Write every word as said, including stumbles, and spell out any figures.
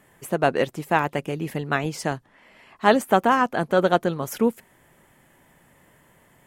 بسبب ارتفاع تكاليف المعيشة. هل استطاعت أن تضغط المصروف